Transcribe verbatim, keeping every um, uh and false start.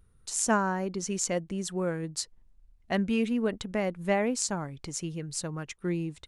sighed as he said these words, and Beauty went to bed very sorry to see him so much grieved.